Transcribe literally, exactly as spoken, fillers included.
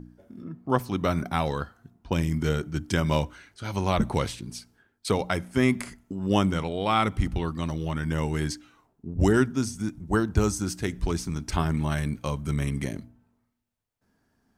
roughly about an hour playing the, the demo. So I have a lot of questions. So I think one that a lot of people are going to want to know is, where does this, where does this take place in the timeline of the main game?